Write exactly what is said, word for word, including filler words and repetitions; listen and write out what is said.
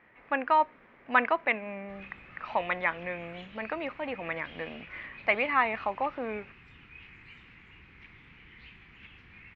มันก็มันก็เป็นของมันอย่างหนึ่งมันก็มีข้อดีของมันอย่างหนึ่งแต่พี่ไทยเขาก็คือ